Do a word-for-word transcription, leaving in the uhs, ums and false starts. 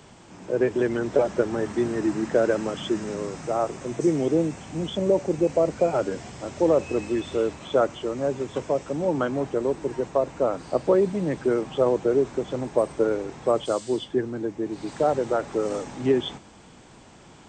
reglementată mai bine ridicarea mașinilor, dar, în primul rând, nu sunt locuri de parcare. Acolo ar trebui să se acționeze, să facă mult mai multe locuri de parcare. Apoi e bine că s-a hotărât că să nu poată face abuz firmele de ridicare dacă ești